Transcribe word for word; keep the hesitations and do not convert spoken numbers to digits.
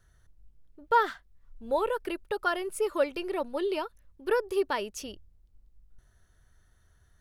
ବାଃ! ମୋର କ୍ରିପ୍ଟୋକରେନ୍ସି ହୋଲ୍ଡିଂର ମୂଲ୍ୟ ବୃଦ୍ଧି ପାଇଛି।